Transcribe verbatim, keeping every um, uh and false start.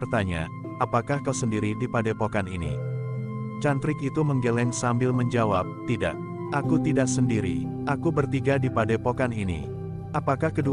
Bertanya, apakah kau sendiri di padepokan ini? Cantrik itu menggeleng sambil menjawab, tidak. Aku tidak sendiri, aku bertiga di padepokan ini. Apakah kedua